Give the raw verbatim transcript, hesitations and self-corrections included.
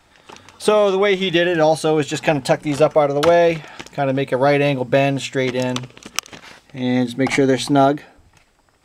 So the way he did it also is just kind of tuck these up out of the way, kind of make a right angle bend straight in, and just make sure they're snug.